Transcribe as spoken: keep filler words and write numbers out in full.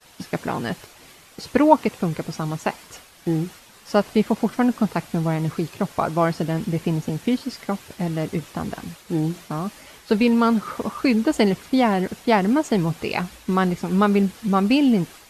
planet. Språket funkar på samma sätt. Mm. Så att vi får fortfarande kontakt med våra energikroppar, vare sig den befinner sig i en fysisk kropp eller utan den. Mm. Ja. Så vill man skydda sig eller fjär, fjärma sig mot det, man, liksom, man, vill, man vill inte